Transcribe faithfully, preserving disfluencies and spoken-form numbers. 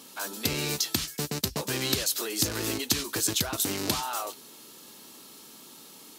I need, oh baby yes please, everything you do, cause it drives me wild.